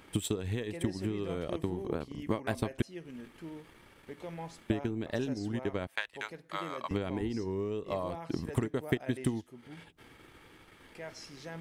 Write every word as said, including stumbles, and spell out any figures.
Du sidder her i studiet, og du er altså blikket med alle mulige, det var færdigt og, og være med i noget, og kunne det ikke være fedt, hvis du